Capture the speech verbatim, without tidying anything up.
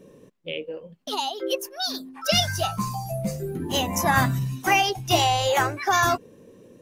There you go. Hey, it's me, J J. It's a great day on Coke.